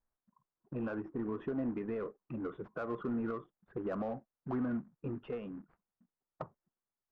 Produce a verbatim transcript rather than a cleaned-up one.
En la distribución en video en los Estados Unidos se llamó Women in Chains.